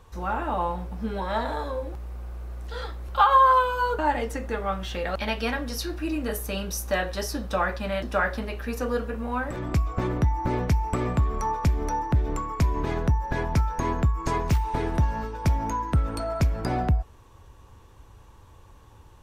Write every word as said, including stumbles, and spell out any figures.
Wow. Wow. Oh god, I took the wrong shade out. And again, I'm just repeating the same step just to darken it, darken the crease a little bit more.